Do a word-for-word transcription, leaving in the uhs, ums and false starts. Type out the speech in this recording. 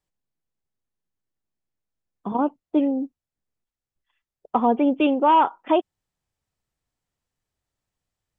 อ๋อจริงอ๋อจริงๆก็คล้าย